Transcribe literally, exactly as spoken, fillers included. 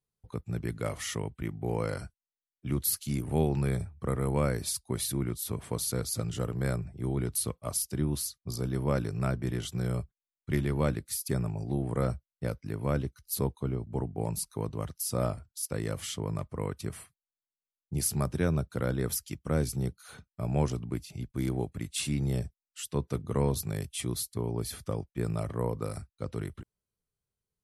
от набегавшего прибоя. Людские волны, прорываясь сквозь улицу Фоссе-Сен-Жермен и улицу Астрюс, заливали набережную, приливали к стенам Лувра и отливали к цоколю Бурбонского дворца, стоявшего напротив. Несмотря на королевский праздник, а может быть и по его причине, что-то грозное чувствовалось в толпе народа, который